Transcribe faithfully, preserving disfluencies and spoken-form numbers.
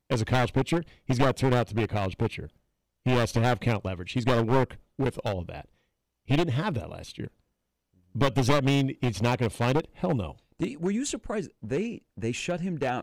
as a college pitcher, he's got to turn out to be a college pitcher. He has to have count leverage. He's got to work with all of that. He didn't have that last year. But does that mean he's not going to find it? Hell no. Were you surprised? They they shut him down.